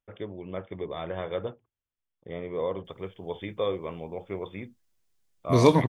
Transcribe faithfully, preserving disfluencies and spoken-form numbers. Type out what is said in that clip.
مركب، والمركب بيبقى عليها غدا، يعني بيبقى برضه تكلفته بسيطة، بيبقى الموضوع فيه بسيط. اه. بالظبط.